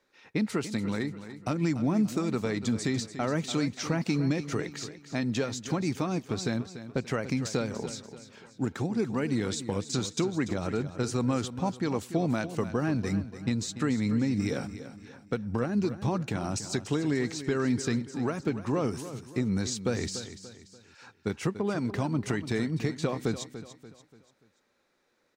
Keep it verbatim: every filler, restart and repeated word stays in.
Interestingly, only one-third of agencies are actually tracking metrics, and just twenty-five percent are tracking sales. Recorded radio spots are still regarded as the most popular format for branding in streaming media. But branded podcasts are clearly experiencing rapid growth in this space. The Triple M commentary team kicks off its